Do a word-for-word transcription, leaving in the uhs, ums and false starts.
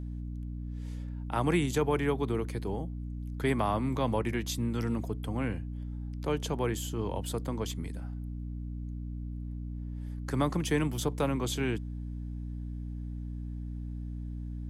아무리 잊어버리려고 노력해도 그의 마음과 머리를 짓누르는 고통을 떨쳐버릴 수 없었던 것입니다. 그만큼 죄는 무섭다는 것을